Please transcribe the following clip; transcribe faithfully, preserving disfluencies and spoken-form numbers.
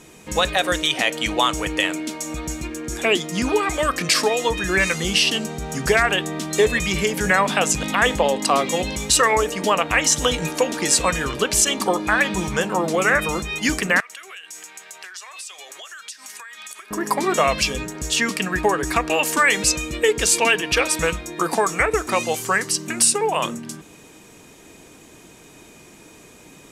whatever the heck you want with them. Hey, you want more control over your animation? You got it. Every behavior now has an eyeball toggle, so if you want to isolate and focus on your lip sync or eye movement or whatever, you can now do it. There's also a one or two frame quick record option, so you can record a couple of frames, make a slight adjustment, record another couple of frames, and so on.